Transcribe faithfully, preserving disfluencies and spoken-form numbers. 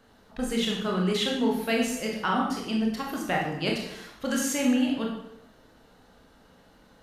Opposition coalition will face it out in the toughest battle yet for the semi or